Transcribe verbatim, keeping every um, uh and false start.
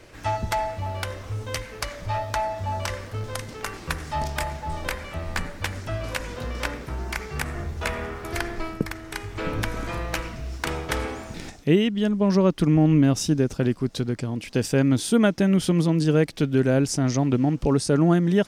Et bien le bonjour à tout le monde, merci d'être à l'écoute de quarante-huit F M. Ce matin, nous sommes en direct de la Halle Saint-Jean de Mende pour le salon Aime Lire